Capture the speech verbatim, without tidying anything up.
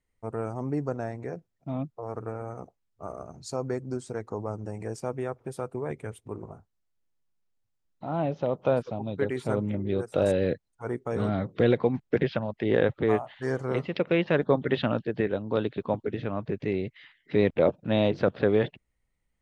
और हम भी बनाएंगे। हाँ। और अ, अ, सब एक दूसरे को बांधेंगे। ऐसा भी आपके साथ हुआ है क्या स्कूल में? हाँ, ऐसा होता है, सामूहिक रक्षा कंपटीशन बंधन भी जैसा होता है। हरीफाई हाँ, होती पहले कंपटीशन होती है, है। फिर हाँ फिर। ऐसी तो कई सारी कंपटीशन होती थी, रंगोली की कंपटीशन होती थी, फिर अपने हिसाब से वेस्ट